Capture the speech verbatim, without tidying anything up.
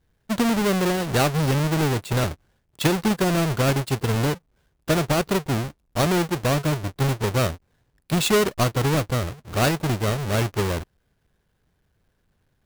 పంతొమ్మిది వందల యాభై ఎనిమిదిలో వచ్చిన చల్తీ కా నామ్ గాడి చిత్రంలో తన పాత్రకు అనూప్ బాగా గుర్తుండిపోగా కిషోర్ ఆ తరువాత గాయకుడిగా మారిపోయాడు.